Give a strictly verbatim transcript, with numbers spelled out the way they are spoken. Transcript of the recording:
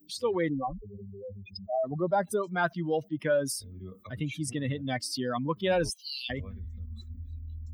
Still waiting on. All right, we'll go back to Matthew Wolff because I think he's going to hit next year. I'm looking at his